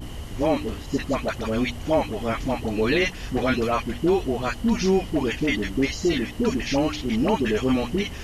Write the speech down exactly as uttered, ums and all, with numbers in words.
vendre sept cent quatre-vingt-huit francs pour un franc congolais, pour un dollar plutôt, aura toujours pour effet de baisser le taux de change et non de le remonter